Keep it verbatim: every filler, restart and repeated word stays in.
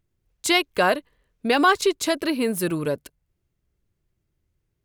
Check کر مے ما چِھ چھٔترِ ہٕنز ضرورت ۔